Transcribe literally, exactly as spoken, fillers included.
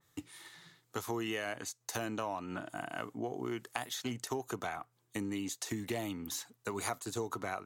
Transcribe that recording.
before we uh, turned on, uh, what we would actually talk about in these two games that we have to talk about